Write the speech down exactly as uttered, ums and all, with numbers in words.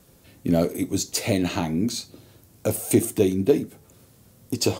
You know, it was ten hangs of fifteen deep. It's a